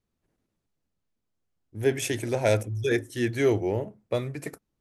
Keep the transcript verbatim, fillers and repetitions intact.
Ve bir şekilde hayatımıza etki ediyor bu. Ben bir tık